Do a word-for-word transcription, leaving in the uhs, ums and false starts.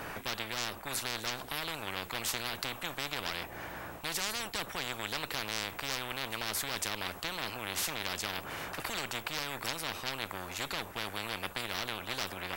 ပါတီကကိုယ်စားလှယ်လောင်းအားလုံးကိုတော့ကော်မရှင်ကအတည်ပြုပေးခဲ့ပါတယ်။နေကြားဆောင်တပ်ဖွဲ့ရေးကိုလက်မခံတဲ့ K I O နဲ့မြန်မာအစိုးရကြားမှာတင်းမာမှုတွေရှိနေတာကြောင့်အခုလိုဒီ K I O ခေါင်းဆောင်ဟောင်းတွေကိုရွေးကောက်ပွဲဝင်ခွင့်မပေးတာလို့လေ့လာသူတွေက